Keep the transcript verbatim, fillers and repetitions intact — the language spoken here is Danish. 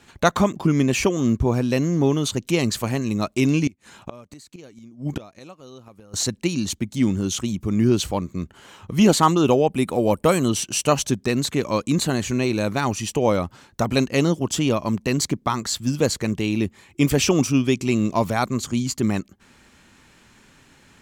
Der kom kulminationen på halvanden måneds regeringsforhandlinger endelig, og det sker i en uge, der allerede har været særdeles begivenhedsrig på nyhedsfronten. Vi har samlet et overblik over døgnets største danske og internationale erhvervshistorier, der blandt andet roterer om Danske Banks hvidvaskskandale, inflationsudviklingen og verdens rigeste mand.